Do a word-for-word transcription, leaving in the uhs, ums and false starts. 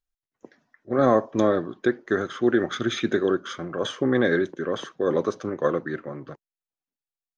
Uneapnoe tekke üheks suurimaks riskiteguriks on rasvumine, eriti rasvukoe ladestamine kaelapiirkonda.